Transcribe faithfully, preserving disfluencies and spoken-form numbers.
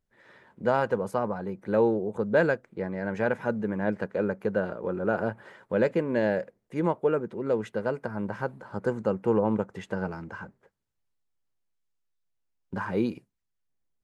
ده هتبقى صعب عليك لو خد بالك. يعني انا مش عارف حد من عيلتك قالك كده ولا لا، ولكن آه، في مقولة بتقول لو اشتغلت عند حد هتفضل طول عمرك تشتغل عند حد. ده حقيقي.